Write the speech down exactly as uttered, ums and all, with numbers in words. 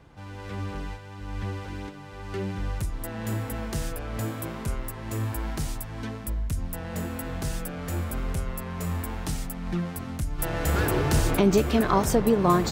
And it can also be launched